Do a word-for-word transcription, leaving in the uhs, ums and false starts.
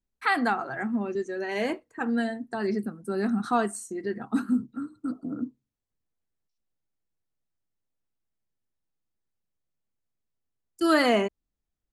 看到了，然后我就觉得，哎，他们到底是怎么做，就很好奇这种。对，